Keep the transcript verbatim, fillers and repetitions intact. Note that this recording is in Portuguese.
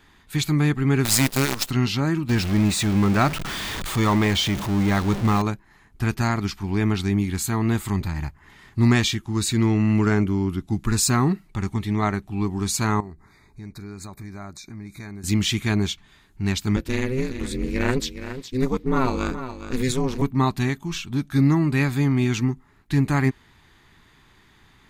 Fez também a primeira visita ao estrangeiro desde o início do mandato. Foi ao México e à Guatemala tratar dos problemas da imigração na fronteira. No México assinou um memorando de cooperação para continuar a colaboração entre as autoridades americanas e mexicanas nesta matéria dos imigrantes, e na Guatemala avisou os guatemaltecos de que não devem mesmo tentar